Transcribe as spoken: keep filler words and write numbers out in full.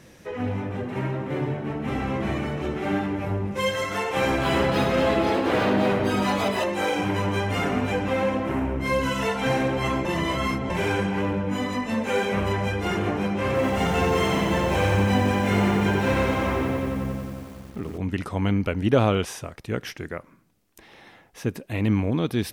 Willkommen beim Widerhall, sagt Jörg Stöger. Seit einem Monat ist